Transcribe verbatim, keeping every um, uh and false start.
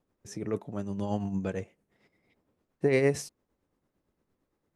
decirlo como en un hombre. Es